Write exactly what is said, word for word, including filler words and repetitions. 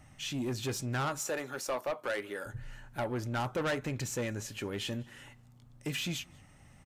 She is just not setting herself up right here. That was not the right thing to say in this situation. If she's